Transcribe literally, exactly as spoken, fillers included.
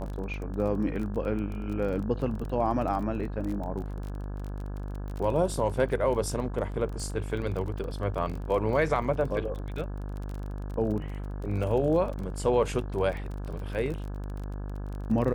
أربعتاشر ده مي- الب... ال- البطل بتاعه عمل أعمال إيه تاني معروفة؟ والله لسه ما فاكر قوي، بس انا ممكن احكي لك قصه الفيلم انت ممكن تبقى سمعت عنه. هو المميز عامه في خلاص الفيلم ده أول ان هو متصور شوت واحد، انت متخيل؟ مرة